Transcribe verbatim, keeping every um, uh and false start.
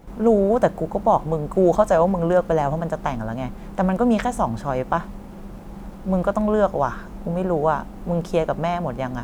รู้แต่กูก็บอกมึงกูเข้าใจว่ามึงเลือกไปแล้วเพราะมันจะแต่งแล้วไงแต่มันก็มีแค่สองช้อยปะมึงก็ต้องเลือกว่ะกูไม่รู้อ่ะมึงเคลียร์กับแม่หมดยังอ่ะ